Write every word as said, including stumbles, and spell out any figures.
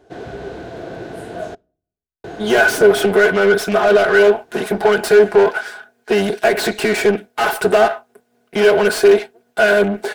Yes, there were some great moments in the highlight reel that you can point to, but the execution after that, you don't want to see. Um,